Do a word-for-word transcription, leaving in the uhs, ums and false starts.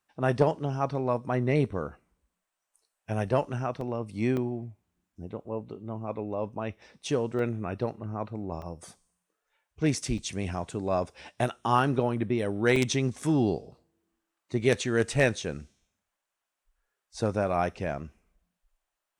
And I don't know how to love my neighbor. And I don't know how to love you. And I don't know how to love my children. And I don't know how to love. Please teach me how to love. And I'm going to be a raging fool to get your attention so that I can